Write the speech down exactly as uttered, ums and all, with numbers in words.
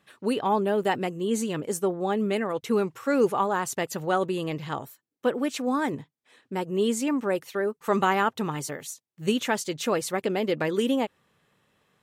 We all know that magnesium is the one mineral to improve all aspects of well-being and health. But which one? Magnesium Breakthrough from Bioptimizers, the trusted choice recommended by leading